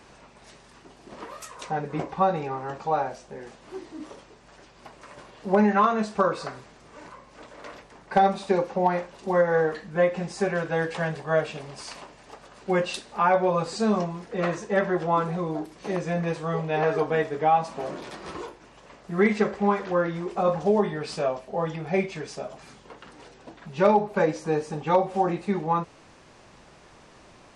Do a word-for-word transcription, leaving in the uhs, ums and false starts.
Trying to be punny on our class there. When an honest person comes to a point where they consider their transgressions, which I will assume is everyone who is in this room that has obeyed the gospel, you reach a point where you abhor yourself or you hate yourself. Job faced this in Job forty-two one.